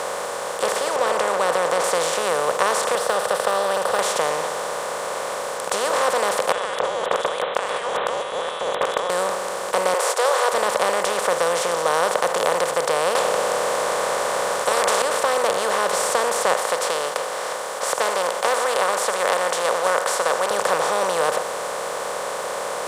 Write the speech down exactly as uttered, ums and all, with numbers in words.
If you wonder whether this is you, ask yourself the following question. Do you have enough energy and then still have enough energy for those you love at the end of the day? Or do you find that you have sunset fatigue, spending every ounce of your energy at work so that when you come home you have